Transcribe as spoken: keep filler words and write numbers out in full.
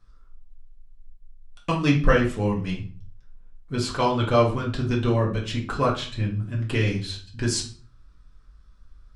Only pray for me. Raskolnikov went to the door, but she clutched him and gazed dis